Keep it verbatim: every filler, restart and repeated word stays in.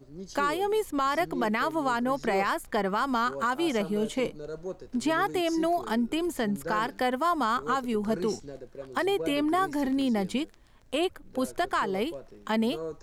કાયમી સ્મારક બનાવવાનો પ્રયાસ કરવામાં આવી રહ્યો છે, જ્યાં તેમનું અંતિમ સંસ્કાર કરવામાં આવ્યું હતું અને તેમના ઘરની નજીક એક પુસ્તકાલય અને